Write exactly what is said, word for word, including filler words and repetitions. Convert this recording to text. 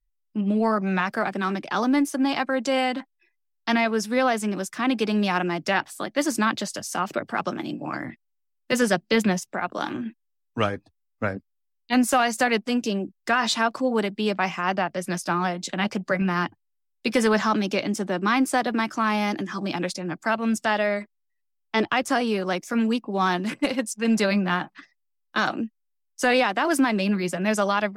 more macroeconomic elements than they ever did. And I was realizing it was kind of getting me out of my depth. Like, this is not just a software problem anymore. This is a business problem. Right, right. And so I started thinking, gosh, how cool would it be if I had that business knowledge and I could bring that, because it would help me get into the mindset of my client and help me understand their problems better. And I tell you, like, from week one, it's been doing that. Um, so yeah, that was my main reason. There's a lot of